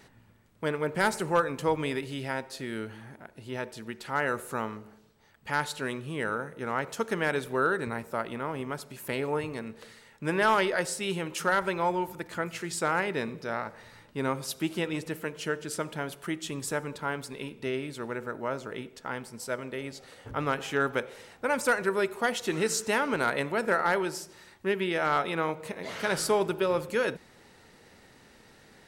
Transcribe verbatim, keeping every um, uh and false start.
When when Pastor Horton told me that he had to uh, he had to retire from pastoring here, you know, I took him at his word, and I thought, you know, he must be failing. And, and then now I, I see him traveling all over the countryside and, uh, you know, speaking at these different churches, sometimes preaching seven times in eight days or whatever it was, or eight times in seven days. I'm not sure. But then I'm starting to really question his stamina and whether I was maybe, uh, you know, kind of sold the bill of goods.